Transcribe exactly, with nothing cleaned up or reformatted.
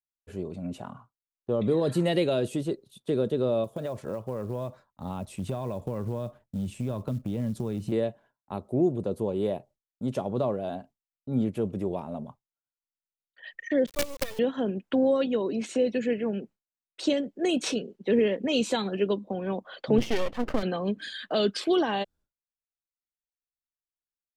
是有影响，对吧？比如说今天这个学习这个这个换教室，或者说啊取消了，或者说你需要跟别人做一些啊 group 的作业，你找不到人，你这不就完了吗？是，所以我感觉很多有一些就是这种偏内倾，就是内向的这个朋友同学，他可能呃出来。